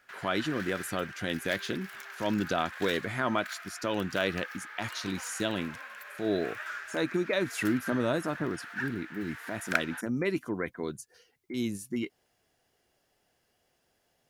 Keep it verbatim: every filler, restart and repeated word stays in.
equation or the other side of the transaction from the dark web, how much the stolen data is actually selling for. So can we go through some of those? I thought it was really, really fascinating. So medical records is the